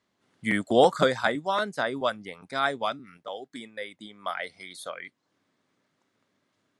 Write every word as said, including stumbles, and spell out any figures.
如果佢喺灣仔運營街搵唔到便利店買汽水